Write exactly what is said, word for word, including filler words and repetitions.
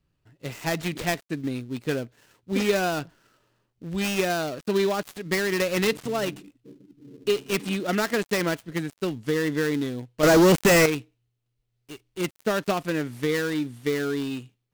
Had you texted me, we could have. We uh, we uh, so we watched Barry today, and it's like, if you, I'm not gonna say much because it's still very, very new, but I will say, it, it starts off in a very, very